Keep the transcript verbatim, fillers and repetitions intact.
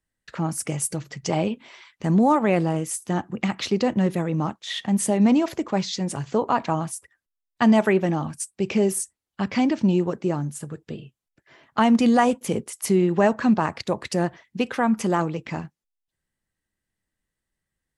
podcast guest of today, the more I realized that we actually don't know very much. And so many of the questions I thought I'd ask, I never even asked because I kind of knew what the answer would be. I'm delighted to welcome back Doctor Vikram Talaulekar.